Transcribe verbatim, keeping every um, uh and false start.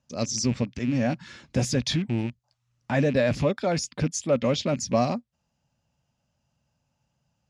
also so vom Ding her, dass der Typ mhm. einer der erfolgreichsten Künstler Deutschlands war.